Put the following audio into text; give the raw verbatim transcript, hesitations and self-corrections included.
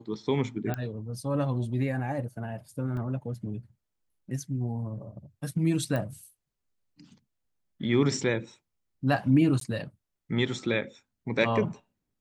بس هو مش بداية. ايوه بس هو لا هو مش بدي، انا عارف انا عارف استنى انا اقول لك هو اسمه ايه. اسمه اسمه ميروسلاف. يوروسلاف. لا ميروسلاف. ميروسلاف متأكد؟ اه